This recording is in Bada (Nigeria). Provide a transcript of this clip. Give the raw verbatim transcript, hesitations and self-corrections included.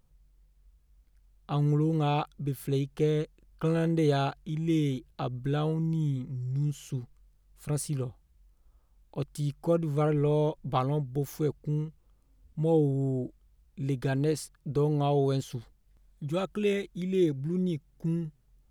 Angulonga befleike klandea ile ablauni nusu Fransi lo. Oti Côte d'Ivoire lo ballon bofuekun mowu Leganés do ŋa wɛnsu. Juakle ile bluni kun